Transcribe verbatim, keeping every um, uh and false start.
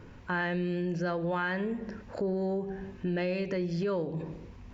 I'm the one who made you.